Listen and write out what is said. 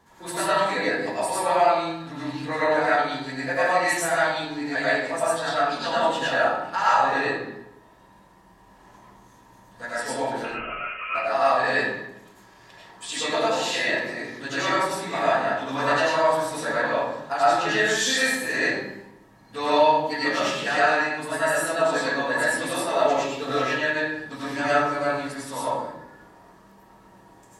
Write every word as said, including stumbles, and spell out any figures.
Ustanowiłem to apostołami, drugich prorokami, innych ewangelistami, innych pasterzami i nauczycielami, aby, takie słowo, aby przygotować świętych do dzieła posługiwania, do budowania ciała Chrystusowego, aż będziemy wszyscy do jedności wiary, poznania Syna Bożego, męstwa doskonałości, do dorośniemy do wymiaru pełni Chrystusowej.